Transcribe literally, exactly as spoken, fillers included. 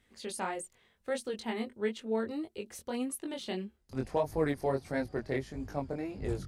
exercise. First Lieutenant Rich Wharton explains the mission. The twelve forty-fourth Transportation Company is